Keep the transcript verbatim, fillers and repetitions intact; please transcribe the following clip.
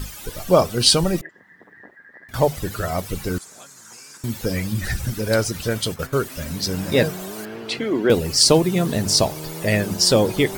Well, there's so many help the crop, but there's one thing that has the potential to hurt things. And yeah, two really, sodium and salt. And so here,